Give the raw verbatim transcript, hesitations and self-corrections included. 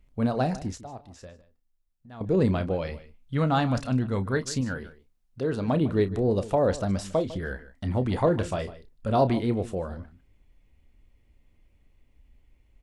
When at last he stopped, he said, "Now, Billy, my boy, you and I must undergo great scenery. There's a mighty great bull of the forest I must fight here, and he'll be hard to fight, but I'll be able for him."